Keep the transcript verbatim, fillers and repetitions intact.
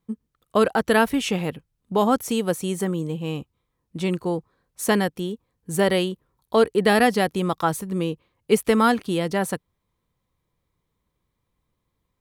اور اطراف شہر بہت سی وسیع زمینیں ہیں جن کو صنعتی، زرعی اور ادارہ جاتی مقاصد میں استعمال کیا جا سکتا